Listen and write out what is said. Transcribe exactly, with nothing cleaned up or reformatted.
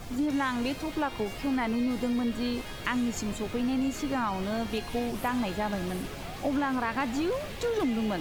जेब्ला आं बे थफ्लाखौ खेवनानै नुदोंमोन दि आंनिसिम सफैनायनि सिगाङावनो बेखौ दांनाय जाबायमोन अब्ला आं रागा दिउ दिउ जोंदोंमोन।